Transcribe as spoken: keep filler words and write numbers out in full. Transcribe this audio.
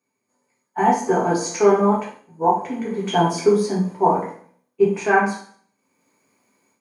As the astronaut walked into the translucent pod, it transformed